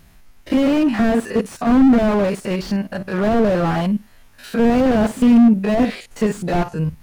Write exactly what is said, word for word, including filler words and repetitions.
Peling has its own railway station at the railway line, Vereeniging Berchtesgaden.